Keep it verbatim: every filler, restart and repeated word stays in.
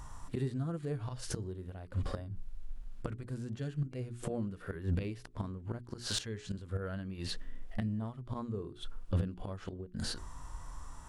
It is not of their hostility that I complain, but because the judgment they have formed of her is based upon the reckless assertions of her enemies, and not upon those of impartial witnesses.